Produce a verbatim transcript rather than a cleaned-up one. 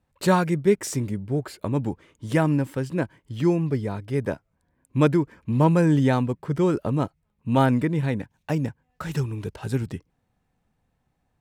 ꯆꯥꯒꯤ ꯕꯦꯒꯁꯤꯡꯒꯤ ꯕꯣꯛꯁ ꯑꯃꯕꯨ ꯌꯥꯝꯅ ꯐꯖꯅ ꯌꯣꯝꯕ ꯌꯥꯒꯦꯗ ꯃꯗꯨ ꯃꯃꯜ ꯌꯥꯝꯕ ꯈꯨꯗꯣꯜ ꯑꯃ ꯃꯥꯟꯒꯅꯤ ꯍꯥꯏꯅ ꯑꯩꯅ ꯀꯩꯗꯧꯅꯨꯡꯗ ꯊꯥꯖꯔꯨꯗꯦ꯫